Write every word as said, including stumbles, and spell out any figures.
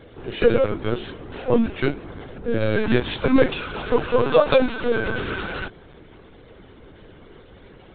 şeylerdir. Onun için e, yetiştirmek çok zor. Zaten e,